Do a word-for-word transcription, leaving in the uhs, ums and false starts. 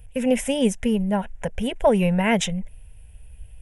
even if these be not the people you imagine.